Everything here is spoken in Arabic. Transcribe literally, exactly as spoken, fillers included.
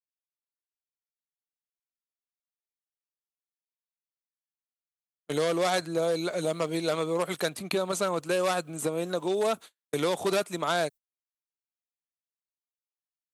اللي هو الواحد ل- لما بي... لما بيروح الكانتين كده مثلا وتلاقي واحد من زمايلنا جوه، اللي هو خد هات لي معاك.